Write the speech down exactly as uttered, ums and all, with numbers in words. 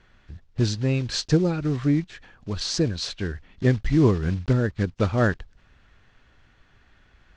His name, still out of reach, was sinister, impure and dark at the heart.